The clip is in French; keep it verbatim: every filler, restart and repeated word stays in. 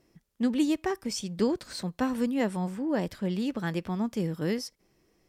N'oubliez pas que si d'autres sont parvenus avant vous à être libres, indépendantes et heureuses,